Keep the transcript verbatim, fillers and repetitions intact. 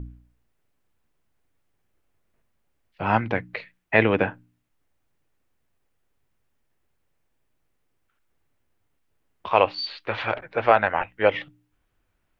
فهمتك، حلو ده. خلاص اتفق... اتفقنا يا معلم، يلا.